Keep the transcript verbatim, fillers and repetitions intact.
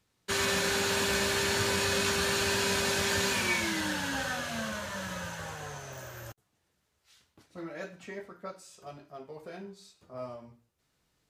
So I'm going to add the chamfer cuts on, on both ends. Um,